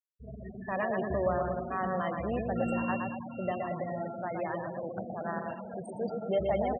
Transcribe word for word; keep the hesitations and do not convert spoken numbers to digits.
sekarang dituangkan lagi pada saat sedang ada perayaan atau upacara khusus, biasanya